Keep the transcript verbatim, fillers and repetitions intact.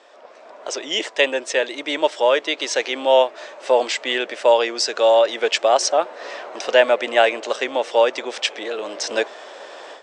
Also ich tendenziell, ich bin immer freudig, ich sage immer vor dem Spiel, bevor ich rausgehe, ich will Spass haben. Und von dem her bin ich eigentlich immer freudig auf das Spiel und nicht